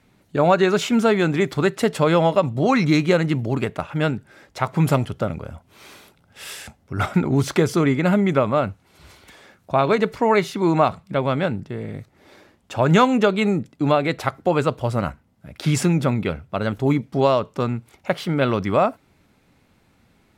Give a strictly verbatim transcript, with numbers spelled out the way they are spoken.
영화제에서 심사위원들이 도대체 저 영화가 뭘 얘기하는지 모르겠다 하면 작품상 줬다는 거예요. 물론 우스갯소리이긴 합니다만 과거에 이제 프로그레시브 음악이라고 하면 이제 전형적인 음악의 작법에서 벗어난 기승전결, 말하자면 도입부와 어떤 핵심 멜로디와